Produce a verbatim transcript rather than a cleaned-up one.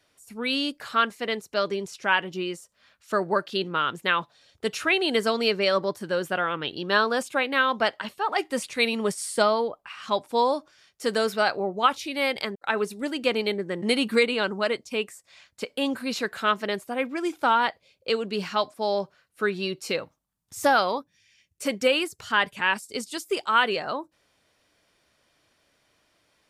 three confidence-building strategies for working moms. Now, the training is only available to those that are on my email list right now, but I felt like this training was so helpful to those that were watching it, and I was really getting into the nitty-gritty on what it takes to increase your confidence that I really thought it would be helpful for you too. So today's podcast is just the audio